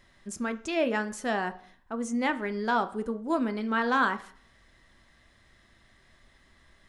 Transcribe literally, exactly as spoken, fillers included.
My dear young sir, I was never in love with a woman in my life.